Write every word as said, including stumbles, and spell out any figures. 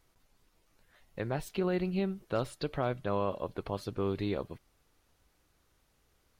Emasculating him thus deprived Noah of the possibility of a